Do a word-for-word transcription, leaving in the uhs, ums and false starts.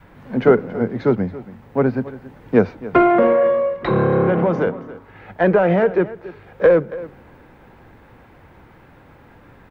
Excuse me. What is it? Yes. That was it. And I had a... a